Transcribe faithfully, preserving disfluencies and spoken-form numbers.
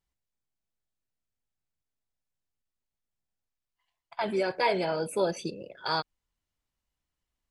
他比较代表的作品啊，